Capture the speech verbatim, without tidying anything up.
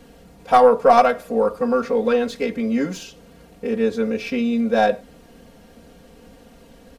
power product for commercial landscaping use. It is a machine that